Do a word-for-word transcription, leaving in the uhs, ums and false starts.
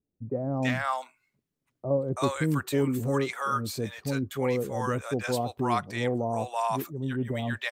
Down. Down. Oh, if, oh, if we're tuned forty hertz and it's at twenty-four uh, decibel per octave roll off, roll off I mean, you're, you're, down. you're